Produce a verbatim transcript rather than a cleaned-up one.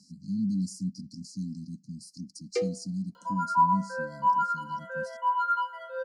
Ambele sunt într-un fel de reconstrucție. Ce înseamnă cum să nu fie într-un fel de reconstrucție.